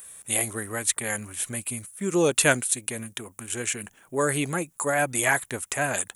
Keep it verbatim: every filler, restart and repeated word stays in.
The angry Redskin was making futile attempts to get into a position where he might grab the active Ted.